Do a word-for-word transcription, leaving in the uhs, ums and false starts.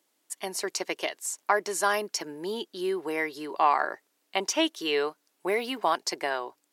and certificates are designed to meet you where you are and take you where you want to go.